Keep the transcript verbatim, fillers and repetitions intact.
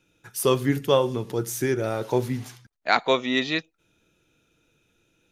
Só virtual, não pode ser. Há Covid. Há Covid.